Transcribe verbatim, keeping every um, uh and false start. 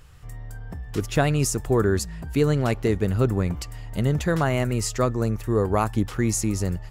With Chinese supporters feeling like they've been hoodwinked, and Inter Miami struggling through a rocky preseason,